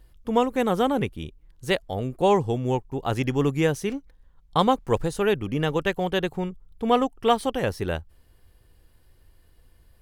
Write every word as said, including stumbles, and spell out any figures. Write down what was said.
তোমালোকে নাজানা নেকি যে অংকৰ হোমৱৰ্কটো আজি দিবলগীয়া আছিল? আমাক প্ৰফেছৰে দুদিন আগতে কওঁতে দেখোন তোমালোক ক্লাছতে আছিলা।